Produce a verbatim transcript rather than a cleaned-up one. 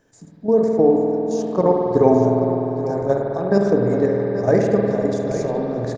Spoorvolk, skropdrom, terwyl ander gebiede huis tot huis versamelings